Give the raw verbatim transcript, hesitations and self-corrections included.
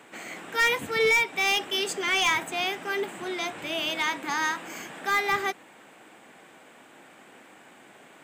कोन फुलते कृष्ण याचे कोन फुलते राधा कलह